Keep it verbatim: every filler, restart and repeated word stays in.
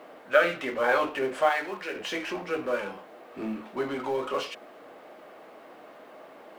ninety miles doing five hundred, six hundred miles. Mm. We will go across